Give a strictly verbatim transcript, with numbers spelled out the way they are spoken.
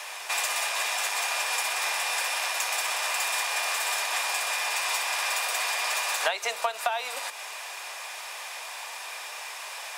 nineteen point five.